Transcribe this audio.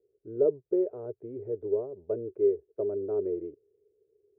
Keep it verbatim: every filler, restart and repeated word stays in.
لب پہ آتی ہے دعا بن کے تمنا میری،